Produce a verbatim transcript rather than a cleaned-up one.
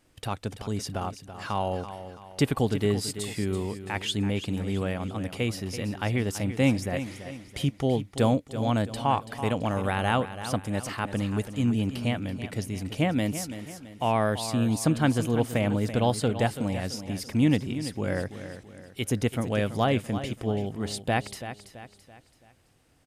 talked to the police about how difficult it is to actually make any leeway on, on the cases, and I hear the same things, that people don't want to talk. They don't want to rat out something that's happening within the encampment, because these encampments are seen sometimes as little families, but also definitely as these communities where it's a different way of life, and people respect